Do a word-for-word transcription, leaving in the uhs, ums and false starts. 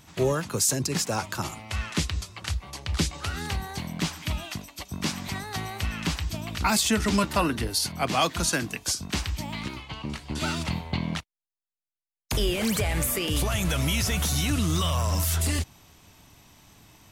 or Cosentix dot com. Ask your rheumatologist about Cosentix. Ian Dempsey. Playing the music you love.